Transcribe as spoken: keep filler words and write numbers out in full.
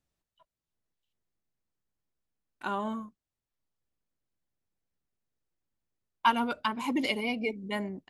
اه، انا ب... انا بحب القرايه جدا.